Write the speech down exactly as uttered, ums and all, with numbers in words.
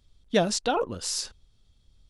Yes, doubtless.